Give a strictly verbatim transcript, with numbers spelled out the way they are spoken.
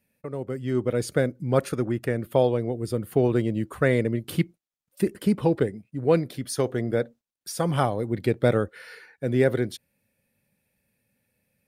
I don't know about you, but I spent much of the weekend following what was unfolding in Ukraine. I mean, keep th- keep hoping. One keeps hoping that somehow it would get better, and the evidence